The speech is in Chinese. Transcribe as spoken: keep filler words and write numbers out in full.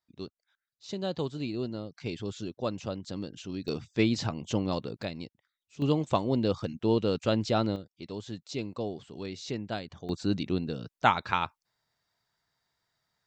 理论。现代投资理论呢，可以说是贯穿整本书一个非常重要的概念。书中访问的很多的专家呢，也都是建构所谓现代投资理论的大咖。